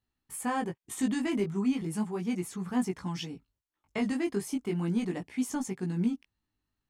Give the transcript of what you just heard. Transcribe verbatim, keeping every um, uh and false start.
Saad se devait d'éblouir les envoyés des souverains étrangers. Elle devait aussi témoigner de la puissance économique